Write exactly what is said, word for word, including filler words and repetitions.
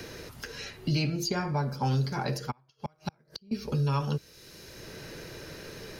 Lebensjahr war Graunke als Radsportler aktiv und nahm